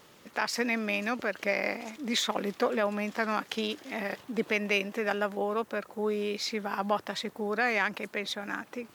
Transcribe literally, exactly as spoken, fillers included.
tasse nemmeno, perché di solito le aumentano a chi è dipendente dal lavoro, per cui si va a botta sicura, e anche ai pensionati.